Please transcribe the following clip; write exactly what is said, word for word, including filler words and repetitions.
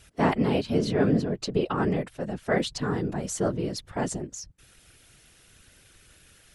That night his rooms were to be honored for the first time by Sylvia's presence.